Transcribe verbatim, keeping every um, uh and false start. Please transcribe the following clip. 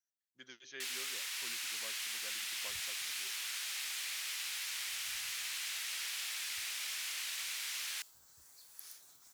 Bir de şey diyor ya, politikacı başkanı geldi gidip bank takip diyor.